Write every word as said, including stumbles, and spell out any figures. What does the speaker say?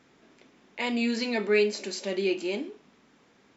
and using your brains to study again